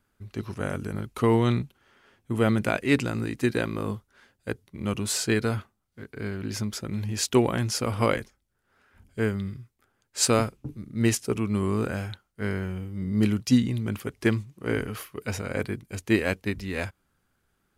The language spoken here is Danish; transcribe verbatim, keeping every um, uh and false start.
Det kunne være Leonard Cohen. Det kunne være, men der er et eller andet i det der med, at når du sætter øh, ligesom sådan historien så højt, øh, så mister du noget af øh, melodien, men for dem øh, altså er det, altså det er det, de er.